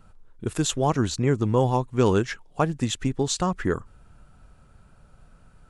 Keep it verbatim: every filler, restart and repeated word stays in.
If this water is near the Mohawk village, why did these people stop here?